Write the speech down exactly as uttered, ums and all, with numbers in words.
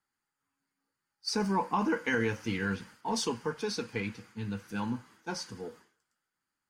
Several other area theatres also participate in the film festival.